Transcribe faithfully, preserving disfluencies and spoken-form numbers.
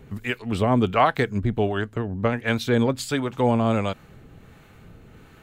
it was on the docket and people were, were and saying, let's see what's going on in a